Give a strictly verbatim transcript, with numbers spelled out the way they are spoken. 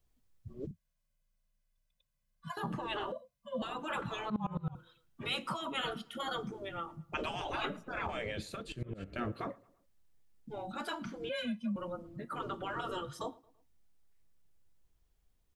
화장품이랑 얼굴에 바르는 메이크업이랑 기초 화장품이랑. 아, 너가 화장품이라고 얘기했어? 질문할 때 아까? 어, 화장품이 이렇게 물어봤는데 그럼 너 뭘로 들었어?